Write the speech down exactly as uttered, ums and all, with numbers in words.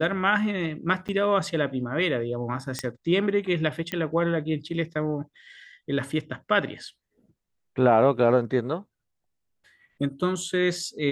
estar más, eh, más tirado hacia la primavera, digamos, más hacia septiembre, que es la fecha en la cual aquí en Chile estamos en las fiestas patrias. Claro, claro, entiendo. Entonces,